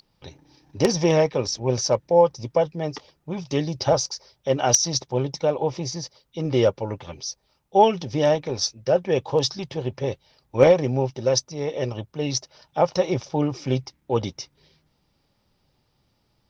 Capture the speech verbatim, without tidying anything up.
These vehicles will support departments with daily tasks and assist political offices in their programs. Old vehicles that were costly to repair were removed last year and replaced after a full fleet audit.